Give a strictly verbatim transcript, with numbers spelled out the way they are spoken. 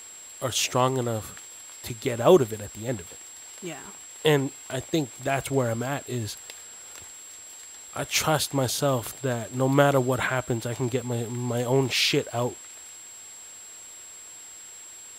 are strong enough to get out of it at the end of it. Yeah. And I think that's where I'm at is I trust myself that no matter what happens, I can get my, my own shit out.